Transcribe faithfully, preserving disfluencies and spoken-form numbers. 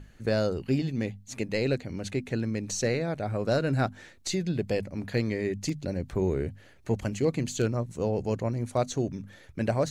været rigeligt med skandaler, kan man måske ikke kalde det, men sager. Der har jo været den her titeldebat omkring øh, titlerne på, øh, på prins Joachims sønner, hvor, hvor dronningen fratog dem. Men der har også